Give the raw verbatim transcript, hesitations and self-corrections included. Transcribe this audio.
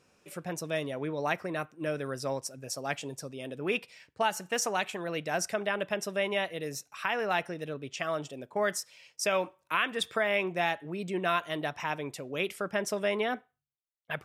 for Pennsylvania, we will likely not know the results of this election until the end of the week. Plus, if this election really does come down to Pennsylvania, it is highly likely that it'll be challenged in the courts. So I'm just praying that we do not end up having to wait for Pennsylvania. I